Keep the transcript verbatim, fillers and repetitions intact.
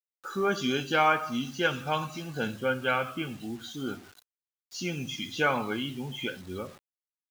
科学家及健康精神专家并不视性取向为一种选择，